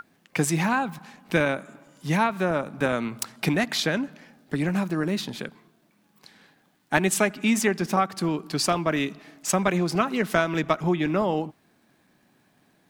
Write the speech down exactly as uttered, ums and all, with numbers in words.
Because you have the you have the, the connection, but you don't have the relationship. And it's like easier to talk to, to somebody, somebody who's not your family, but who you know.